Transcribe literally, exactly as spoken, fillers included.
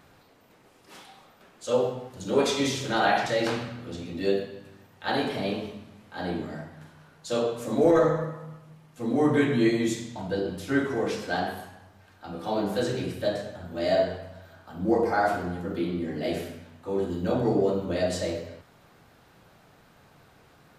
So, there's no excuses for not exercising, because you can do it anytime, anywhere. So, for more, for more good news on building true core strength and becoming physically fit and well and more powerful than you've ever been in your life, go to the number one website